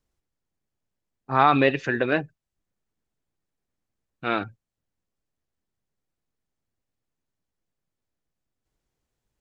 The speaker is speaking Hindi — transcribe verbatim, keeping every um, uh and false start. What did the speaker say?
हाँ, मेरी फील्ड में। हाँ।